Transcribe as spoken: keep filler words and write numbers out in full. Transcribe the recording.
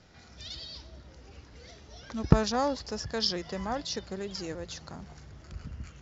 ну пожалуйста скажи ты мальчик или девочка